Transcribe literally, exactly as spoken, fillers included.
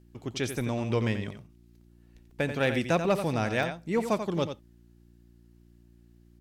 cu ce este nou în domeniu. Pentru a evita plafonarea, eu fac următoarea.